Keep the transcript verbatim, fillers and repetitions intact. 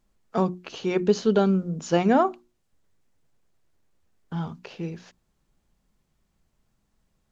Okay, bist du dann Sänger? Ah, okay.